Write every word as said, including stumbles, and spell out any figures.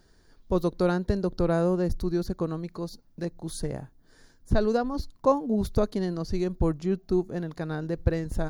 postdoctorante en Doctorado de Estudios Económicos de CUSEA. Saludamos con gusto a quienes nos siguen por YouTube en el canal de prensa